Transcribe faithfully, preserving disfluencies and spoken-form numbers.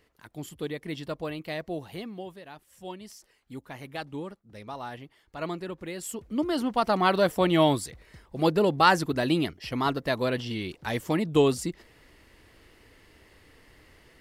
A consultoria acredita, porém, que a Apple removerá fones e o carregador da embalagem para manter o preço no mesmo patamar do iPhone onze. O modelo básico da linha, chamado até agora de iPhone doze,